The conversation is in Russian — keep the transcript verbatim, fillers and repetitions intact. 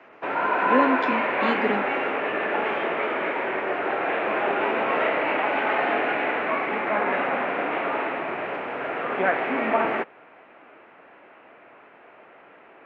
гонки, игры.